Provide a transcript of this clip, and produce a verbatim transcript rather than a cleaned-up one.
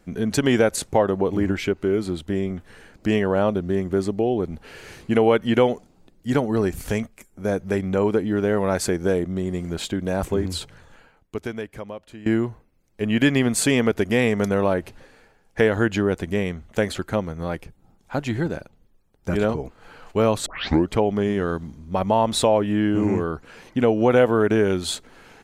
And to me, that's part of what leadership is, is being being around and being visible. And you know what? You don't you don't really think that they know that you're there. When I say they, meaning the student athletes. Mm-hmm. But then they come up to you, and you didn't even see them at the game, and they're like, hey, I heard you were at the game. Thanks for coming. They're like, how'd you hear that? That's you know? Cool. Well, someone told me, or my mom saw you, mm-hmm. or, you know, whatever it is.